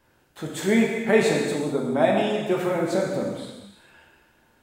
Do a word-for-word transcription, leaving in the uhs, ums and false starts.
to treat patients with many different symptoms.